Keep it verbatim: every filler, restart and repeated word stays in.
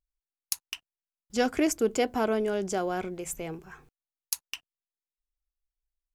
Jokristo te paro nyuol Jawar Desemba.